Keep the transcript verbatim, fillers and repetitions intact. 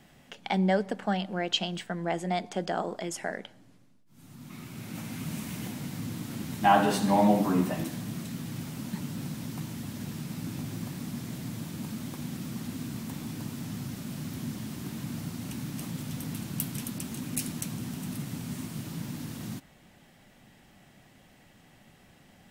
and note the point where a change from resonant to dull is heard. Now just normal breathing.